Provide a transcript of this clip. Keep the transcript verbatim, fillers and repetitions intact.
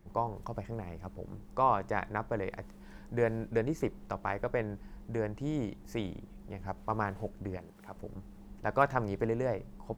กล้องเข้าไปข้างในครับผมก็จะนับไปเลยเดือนเดือนที่สิบต่อไปก็เป็นเดือนที่สี่เนี่ยครับประมาณหกเดือนครับผมแล้วก็ทำอย่างนี้ไปเรื่อยๆครบ